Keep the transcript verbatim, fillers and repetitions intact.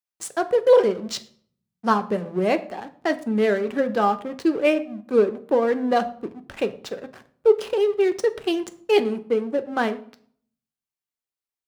of the village. La Belle Huerta has married her daughter to a good-for-nothing painter, who came here to paint anything that might